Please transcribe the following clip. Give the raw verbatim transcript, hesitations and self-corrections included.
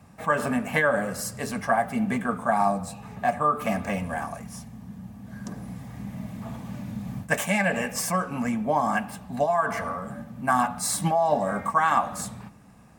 President Harris is attracting bigger crowds at her campaign rallies. The candidates certainly want larger, not smaller crowds.